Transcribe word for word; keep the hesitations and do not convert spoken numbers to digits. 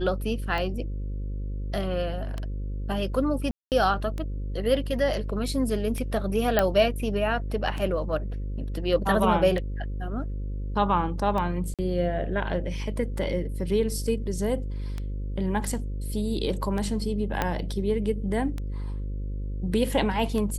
لطيف عادي. آه فهيكون مفيد ليا اعتقد. غير كده الكوميشنز اللي انتي بتاخديها لو بعتي بيعة بتبقى حلوة برضه، يعني بتبقي بتاخدي طبعا مبالغ، فاهمة؟ طبعا طبعا انت، لا حتة في الريل استيت بالذات المكسب فيه، الكوميشن فيه بيبقى كبير جدا، بيفرق معاكي انت